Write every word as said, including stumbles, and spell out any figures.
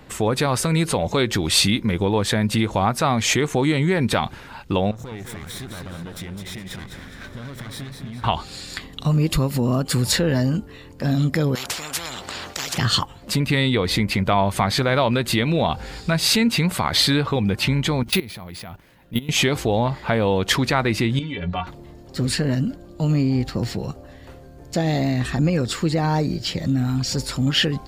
佛教僧尼总会主席、美国洛杉矶华藏学佛院院长龙慧法师来到我们的节目现场。龙慧法师您好。阿弥陀佛，主持人跟各位听众大家好。今天有幸请到法师来到我们的节目啊，那先请法师和我们的听众介绍一下您学佛还有出家的一些因缘吧。主持人，阿弥陀佛。在还没有出家以前呢，是从事